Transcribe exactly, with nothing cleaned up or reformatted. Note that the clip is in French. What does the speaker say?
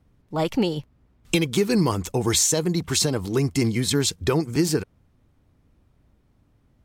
Like me. In a given month, over seventy percent of LinkedIn users don't visit